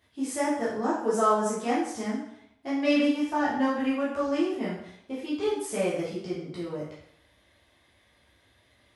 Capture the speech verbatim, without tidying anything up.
He said that luck was always against him, and maybe he thought nobody would believe him if he did say that he didn't do it.